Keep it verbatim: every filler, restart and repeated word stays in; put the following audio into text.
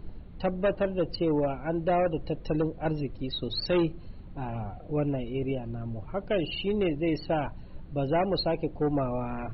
tabbatar da cewa an dawo da tattalin arziki sosai a wannan area namu. Hakan shine zai sa ba za mu sake komawa